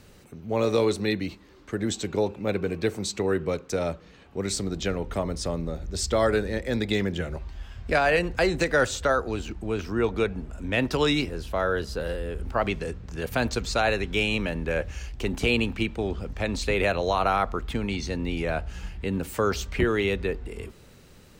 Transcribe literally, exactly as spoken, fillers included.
One of those maybe produced a goal, might have been a different story, but uh, what are some of the general comments on the, the start and, and the game in general? Yeah, I didn't. I didn't think our start was, was real good mentally, as far as uh, probably the, the defensive side of the game and uh, containing people. Penn State had a lot of opportunities in the uh, in the first period. It, it,